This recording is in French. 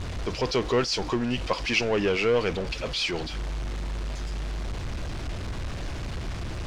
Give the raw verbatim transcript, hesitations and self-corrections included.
Ce protocole, si on communique par pigeon voyageur, est donc absurde.